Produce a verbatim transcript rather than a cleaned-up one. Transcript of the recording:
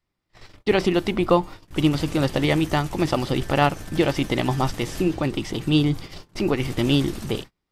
Y ahora sí, lo típico, venimos aquí donde está la llamita, comenzamos a disparar. Y ahora sí tenemos más de cincuenta y seis mil, cincuenta y siete mil de